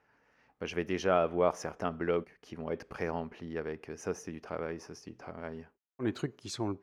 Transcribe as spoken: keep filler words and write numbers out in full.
bah, je vais déjà avoir certains blocs qui vont être pré-remplis avec, heu, ça c'est du travail, ça c'est du travail. Les trucs qui sont